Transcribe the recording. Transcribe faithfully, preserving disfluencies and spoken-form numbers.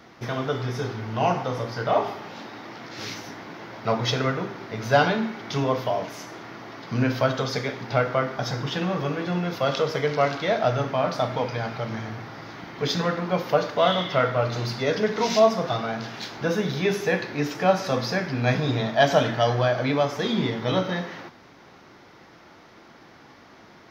इसका मतलब this is not the subset of. Now question number two, examine true और false. हमने first और सेकंड थर्ड पार्ट, अच्छा क्वेश्चन नंबर वन में जो हमने फर्स्ट और सेकंड पार्ट किया है, अदर पार्ट्स आपको अपने आप करने हैं। क्वेश्चन नंबर टू का फर्स्ट पार्ट और थर्ड पार्ट चूज किया है, इसमें ट्रू फॉल्स बताना है। जैसे ये सेट इसका सबसेट नहीं है ऐसा लिखा हुआ है, अभी बात सही है गलत है?